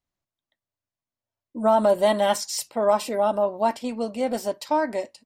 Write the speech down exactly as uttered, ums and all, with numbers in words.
Rama then asks Parashurama what he will give as a target